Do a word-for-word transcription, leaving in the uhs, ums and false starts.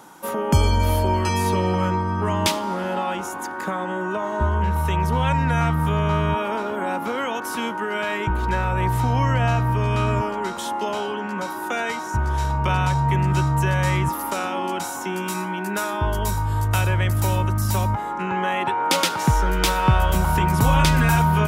For it's all went wrong when I used to come along, and things were never, ever all to break. Now they forever explode in my face. Back in the days, if I would've seen me now, I'd have aimed for the top and made it work somehow. And things were never